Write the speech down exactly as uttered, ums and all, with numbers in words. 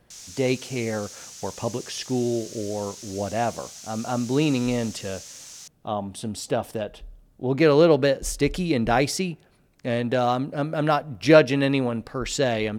daycare or public school or whatever. I'm, I'm leaning into um, some stuff that will get a little bit sticky and dicey, and uh, I'm, I'm I'm not judging anyone per se. I'm